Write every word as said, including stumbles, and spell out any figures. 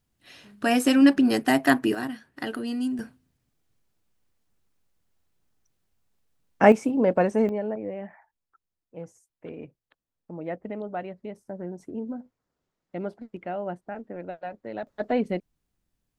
Puede ser una piñata de capibara, algo bien lindo. Ay, sí, me parece genial la idea. Este, como ya tenemos varias fiestas encima, hemos practicado bastante, ¿verdad? El arte de la plata y sería